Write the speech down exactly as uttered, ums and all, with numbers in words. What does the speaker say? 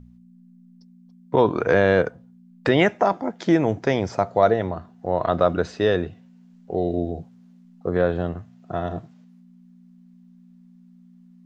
Pô, é, tem etapa aqui, não tem? Em Saquarema? Ou a W S L? Ou tô viajando? Ah,